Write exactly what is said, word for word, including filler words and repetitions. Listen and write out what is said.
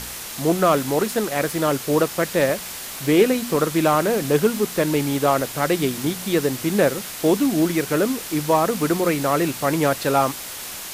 முன்னாள் மொரிசன் அரசினால் போடப்பட்ட வேலை தொடர்பிலான நெகிழ்வுத்தன்மை மீதான தடையை நீக்கியதன் பின்னர் பொது ஊழியர்களும் இவ்வாறு விடுமுறை நாளில் பணியாற்றலாம்.